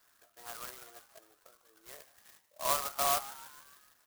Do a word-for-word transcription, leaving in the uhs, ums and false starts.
हर बार मेहनत करनी पड़ रही है। और बताओ आप